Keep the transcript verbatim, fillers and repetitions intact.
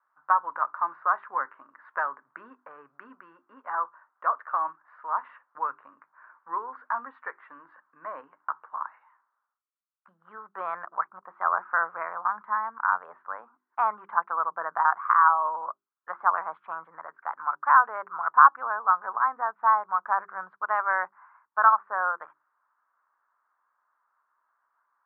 babbel.com slash working, spelled B-A-B-B-E-L dot com slash working. Rules and restrictions may apply. You've been working at the Cellar for a very long time, obviously, and you talked a little bit about how the Cellar has changed and that it's gotten more crowded, more popular, longer lines outside, more crowded rooms, whatever, but also the